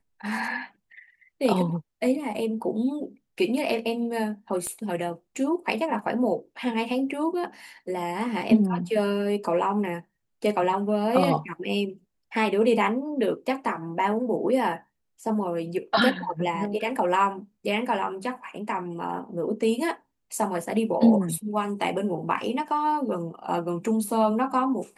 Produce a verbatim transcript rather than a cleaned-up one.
À, thì lúc Ừ. ấy là em cũng kiểu như là em em ờ, hồi hồi đợt trước khoảng chắc là khoảng một hai tháng trước á, là hả Ừ. em có chơi cầu lông nè, chơi cầu lông với Ờ. chồng em. Hai đứa đi đánh được chắc tầm ba bốn buổi à, xong rồi dự- kết thúc là đi đánh cầu lông, đi đánh cầu lông chắc khoảng tầm uh, nửa tiếng á, xong rồi sẽ đi bộ Ừ. xung quanh, tại bên quận bảy nó có gần ờ, gần Trung Sơn nó có một